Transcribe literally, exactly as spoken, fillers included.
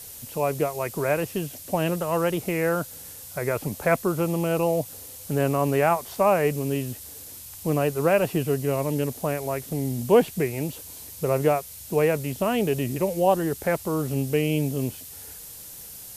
So I've got like radishes planted already here. I got some peppers in the middle. And then on the outside, when these, when I, the radishes are gone, I'm gonna plant like some bush beans. But I've got, the way I've designed it is you don't water your peppers and beans and